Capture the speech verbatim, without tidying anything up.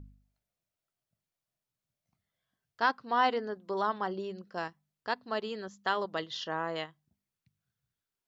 Как Маринет была малинка, как Марина стала большая.